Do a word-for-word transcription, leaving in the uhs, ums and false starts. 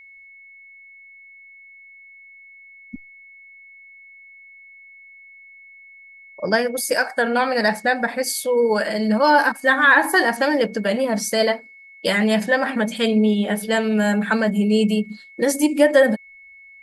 والله بصي، اكتر نوع من الافلام بحسه اللي هو افلام، عارفه الافلام اللي بتبقى ليها رساله. يعني افلام احمد حلمي، افلام محمد هنيدي، الناس دي بجد انا